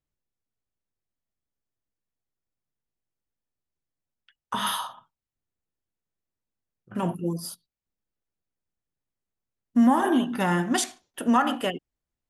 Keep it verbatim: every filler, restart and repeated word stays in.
Ah, não posso. Mónica, mas tu- Mónica,